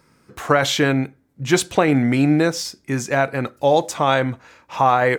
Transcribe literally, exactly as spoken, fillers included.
Depression, just plain meanness is at an all-time high.